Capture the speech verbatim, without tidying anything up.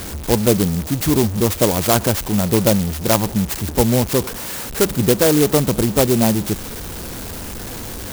Pod vedením Kučuru dostala zákazku na dodanie zdravotníckych pomôcok. Všetky detaily o tomto prípade nájdete